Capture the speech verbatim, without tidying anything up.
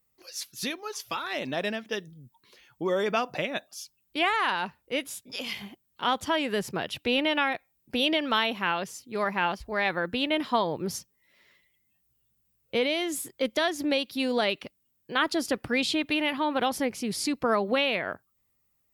was, Zoom was fine. I didn't have to worry about pants. Yeah, it's, I'll tell you this much. Being in our, being in my house, your house, wherever, being in homes, it is, it does make you like, not just appreciate being at home, but also makes you super aware